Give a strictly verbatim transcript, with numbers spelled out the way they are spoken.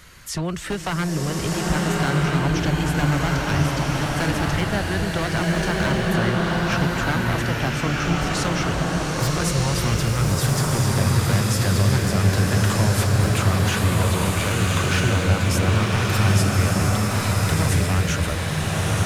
für Verhandlungen in die pakistanische Hauptstadt Islamabad reist. Seine Vertreter würden dort am Montagabend sein, schrieb Trump auf der Plattform Truth Social. Das Weiße Haus war zusammen als Vizepräsident Vance, der Sondergesandte Witkoff und Trumps Schwiegersohn Jared Kushner nach Islamabad reisen werden. Darauf iranische